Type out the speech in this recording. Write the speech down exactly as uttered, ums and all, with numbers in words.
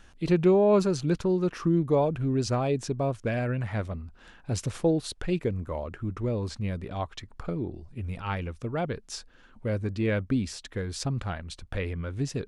It adores as little the true God who resides above there in heaven as the false pagan god who dwells near the Arctic Pole in the Isle of the Rabbits, where the dear beast goes sometimes to pay him a visit.